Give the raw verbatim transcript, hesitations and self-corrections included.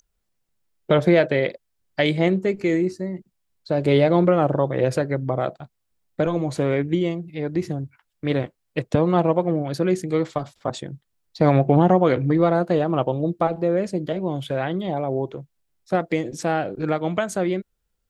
Pero fíjate, hay gente que dice, o sea, que ella compra la ropa, ya sea que es barata, pero como se ve bien, ellos dicen, mire, esta es una ropa como, eso le dicen que es fast fashion. O sea, como con una ropa que es muy barata, ya me la pongo un par de veces ya y cuando se daña ya la boto. O sea, piensa, la compran sabiendo.